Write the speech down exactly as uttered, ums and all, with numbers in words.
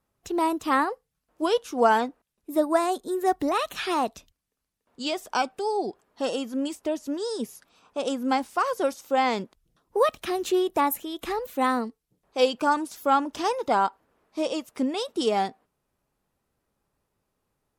Tim and Tom? Which one? The one in the black hat. Yes, I do. He is Mister Smith. He is my father's friend. What country does he come from? He comes from Canada. He is Canadian.